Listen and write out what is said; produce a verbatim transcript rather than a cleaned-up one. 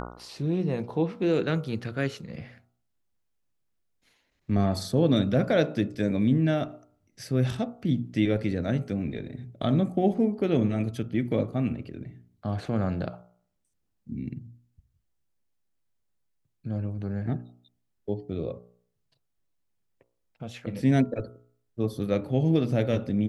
スウェーデン幸福度ランキング高いしね。まあそうだね。だからといって、なんかみんな、そういうハッピーっていうわけじゃないと思うんだよね。あの幸福度もなんかちょっとよくわかんないけどね。あ、そうなんだ。うん。なるほどね。な幸福度は。確かに。別になんか、そうそうだ、幸福度高かってみ